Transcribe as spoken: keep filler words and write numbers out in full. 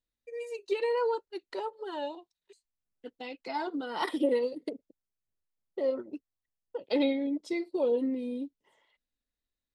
Ni siquiera era Watacama. Atacama. Pinche Juani.